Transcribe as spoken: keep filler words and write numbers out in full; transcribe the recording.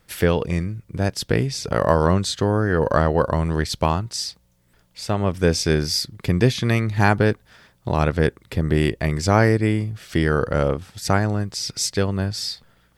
fill in that space, our own story or our own response. Some of this is conditioning, habit. A lot of it can be anxiety, fear of silence, stillness.